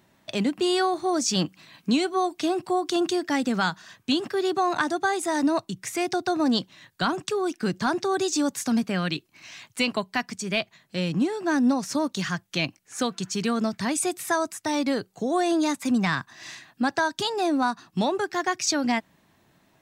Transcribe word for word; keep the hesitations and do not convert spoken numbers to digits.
エヌピーオー 法人乳房健康研究会ではピンクリボンアドバイザーの育成とともにがん教育担当理事を務めており、全国各地で、えー、乳がんの早期発見、早期治療の大切さを伝える講演やセミナー、また近年は文部科学省が